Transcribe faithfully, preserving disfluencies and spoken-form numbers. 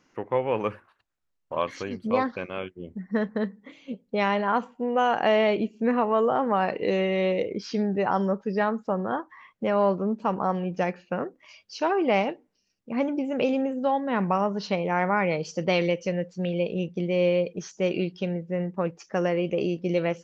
Çok havalı. Varsayımsal Ya senaryo. yani aslında e, ismi havalı ama e, şimdi anlatacağım sana ne olduğunu tam anlayacaksın. Şöyle hani bizim elimizde olmayan bazı şeyler var ya işte devlet yönetimiyle ilgili, işte ülkemizin politikalarıyla ilgili